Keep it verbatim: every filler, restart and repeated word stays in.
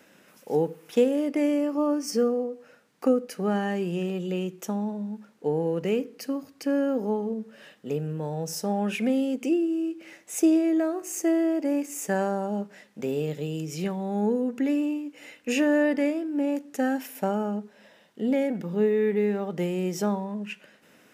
Au pied des roseaux, côtoyer l'étang, au des tourtereaux, les mensonges médits, silence des sorts, dérision oublie, jeu des métaphores, les brûlures des anges,